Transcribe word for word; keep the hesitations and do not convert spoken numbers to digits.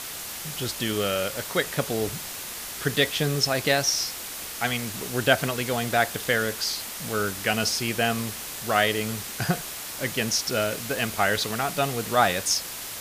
just do a, a quick couple predictions, I guess. I mean, we're definitely going back to Ferrix. We're gonna see them rioting against uh, the Empire, so we're not done with riots.